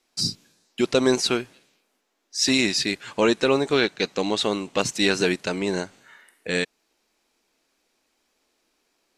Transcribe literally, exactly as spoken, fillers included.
Yo también soy. Sí, sí. Ahorita lo único que, que tomo son pastillas de vitamina.